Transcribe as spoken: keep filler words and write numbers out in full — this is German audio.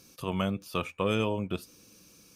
Instrument zur Steuerung des